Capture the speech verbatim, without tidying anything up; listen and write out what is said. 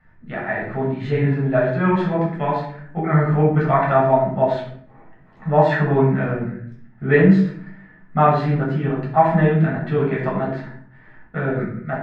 ja, eigenlijk gewoon die zevenentwintigduizend euro, wat het was. Ook nog een groot bedrag daarvan was, was gewoon uh, winst. Maar we zien dat hier het afneemt en natuurlijk heeft dat met, uh, met